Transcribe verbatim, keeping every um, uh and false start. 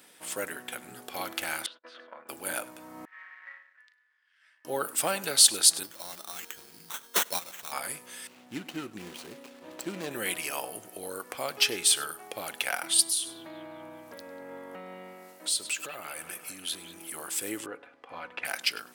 Fredericton Podcasts on the web. Or find us listed on iTunes, Spotify, YouTube Music, TuneIn Radio, or Podchaser Podcasts. Subscribe using your favorite podcatcher.